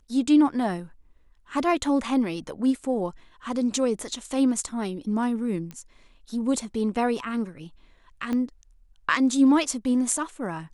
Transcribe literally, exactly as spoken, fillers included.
You do not know. Had I told Henry that we four had enjoyed such a famous time in my rooms, he would have been very angry, and and you might have been the sufferer.